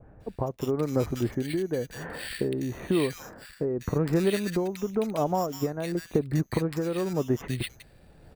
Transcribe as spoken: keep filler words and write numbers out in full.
patronun nasıl düşündüğü de e, şu e, projelerimi doldurdum ama genellikle büyük projeler olmadığı için